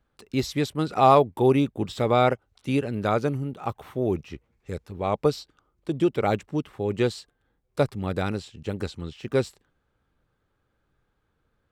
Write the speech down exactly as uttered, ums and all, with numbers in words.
عیسویس منٛز آو غوری گھڑ سوار تیر اندازن ہُنٛد اکھ فوج ہٮ۪تھ واپس تہٕ دِیُت راجپوت فوجس تتھ مٲدانس جنگس منٛز شکست۔